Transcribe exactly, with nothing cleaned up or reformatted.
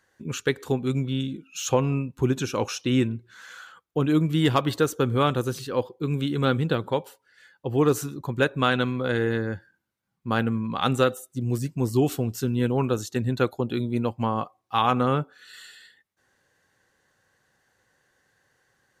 Spektrum irgendwie schon politisch auch stehen. Und irgendwie habe ich das beim Hören tatsächlich auch irgendwie immer im Hinterkopf, obwohl das komplett meinem äh, meinem Ansatz, die Musik muss so funktionieren, ohne dass ich den Hintergrund irgendwie nochmal ahne.